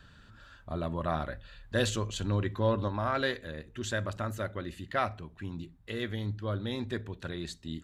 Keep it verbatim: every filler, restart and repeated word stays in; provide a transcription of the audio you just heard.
a lavorare. Adesso, se non ricordo male, eh, tu sei abbastanza qualificato, quindi eventualmente potresti